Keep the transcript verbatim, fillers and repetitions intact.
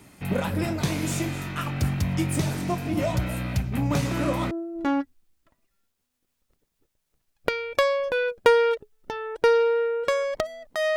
проклинающий ад и тех, кто пьет мою кровь.